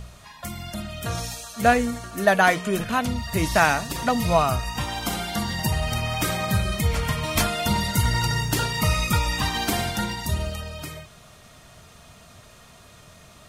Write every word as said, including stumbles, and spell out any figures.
Đây là đài truyền thanh thị xã Đông Hòa.